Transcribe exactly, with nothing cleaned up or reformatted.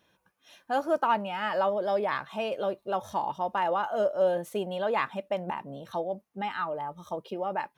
ก็คือตอนเนี้ยเราเราอยากให้เราเราขอเขาไปว่าเออเออซีนนี้เราอยากให้เป็นแบบนี้เขาก็ไม่เอาแล้วเพราะเขาคิดว่าแบบ